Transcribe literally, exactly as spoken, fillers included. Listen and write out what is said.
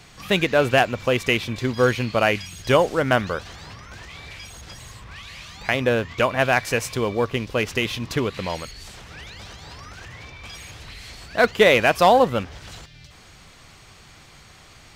think it does that in the PlayStation two version, but I don't remember. Kinda don't have access to a working PlayStation two at the moment. Okay, that's all of them.